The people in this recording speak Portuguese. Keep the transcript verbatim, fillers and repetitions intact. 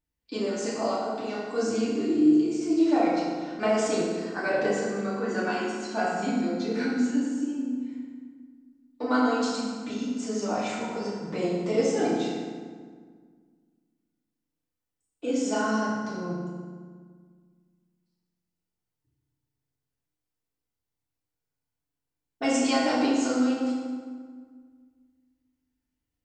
E daí você coloca o pinhão cozido e e se diverte. Mas assim, agora pensando numa coisa mais fazível, digamos assim, uma noite de pizzas eu acho uma coisa bem interessante. Exato. Mas e até pensando em